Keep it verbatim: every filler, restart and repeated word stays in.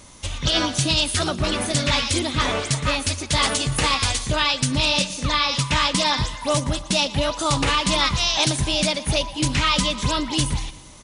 Any chance, I'ma bring it to the light. Do the hop, dance, let your thighs get tight. Strike, match, light, fire. Roll with that girl called Maya. Atmosphere that'll take you higher. Drum beats.